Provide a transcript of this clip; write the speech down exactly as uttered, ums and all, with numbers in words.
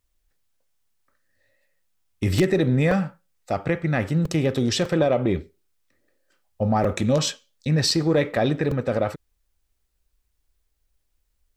Ιδιαίτερη μνήα θα πρέπει να γίνει και για τον Ιουσέφ El Arabi. Ο Μαροκινός είναι σίγουρα η καλύτερη μεταγραφή